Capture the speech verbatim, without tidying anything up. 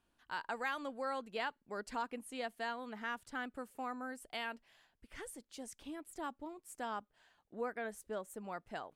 Uh, around the world, yep, we're talking C F L and the halftime performers. And because it just can't stop, won't stop, we're going to spill some more pill.